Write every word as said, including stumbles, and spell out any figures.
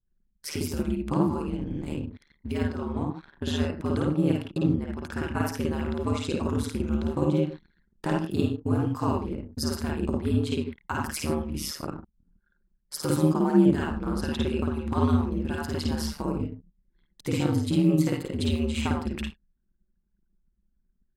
Z historii powojennej wiadomo, że podobnie jak inne podkarpackie narodowości o ruskim rodowodzie, tak i Łemkowie zostali objęci akcją Wisła. Stosunkowo niedawno zaczęli oni ponownie wracać na swoje. W tysiąc dziewięćset dziewięćdziesiątym